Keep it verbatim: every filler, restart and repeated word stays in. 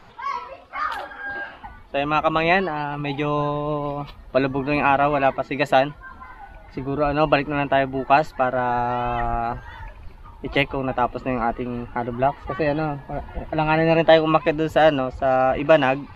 So yung mga kamangyan, uh, medyo palubog na yung araw, wala pa sigasan. Siguro ano, balik na lang tayo bukas para i-check kung natapos na yung ating hollow blocks. Kasi ano, alanganin na rin tayo umakyat doon sa ano, sa Ibanag.